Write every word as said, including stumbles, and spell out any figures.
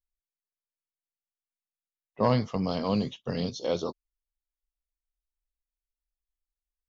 Drawing from my own experience as a